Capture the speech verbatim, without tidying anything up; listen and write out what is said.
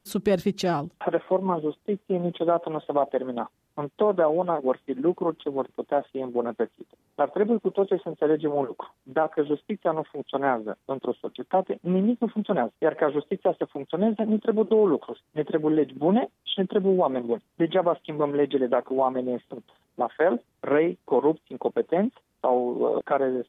superficial. Reforma justiției niciodată nu se va termina. Întotdeauna vor fi lucruri ce vor putea fi îmbunătățite. Dar trebuie cu toții să înțelegem un lucru. Dacă justiția nu funcționează într-o societate, nimic nu funcționează. Iar ca justiția să funcționeze, ne trebuie două lucruri. Ne trebuie legi bune și ne trebuie oameni buni. Degeaba schimbăm legile dacă oamenii sunt la fel, răi, corupți, incompetenți sau uh, care